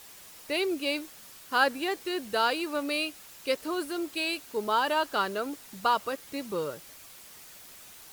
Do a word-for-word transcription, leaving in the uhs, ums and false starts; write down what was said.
تٔمۍ گیٚوۍ ہادِیہ تہٕ دایہ ومے کیتھوزھم کے کمارا کانم باپتھ تہِ بٲتھ ۔